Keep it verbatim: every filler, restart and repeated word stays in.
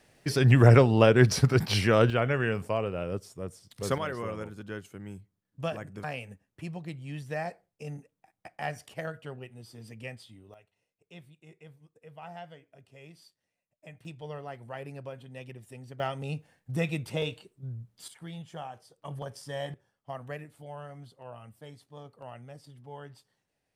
You said you write a letter to the judge. I never even thought of that. That's that's, that's somebody wrote a letter to the judge for me. But like the... Ryan, people could use that in as character witnesses against you. Like if if if I have a, a case and people are like writing a bunch of negative things about me, they could take screenshots of what's said on Reddit forums or on Facebook or on message boards